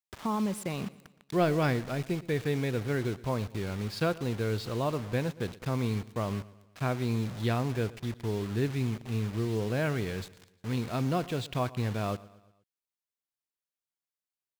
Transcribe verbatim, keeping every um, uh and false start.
promising. Right, right. I think Fei Fei made a very good point here. I mean, certainly there's a lot of benefit coming from having younger people living in rural areas. I mean, I'm not just talking about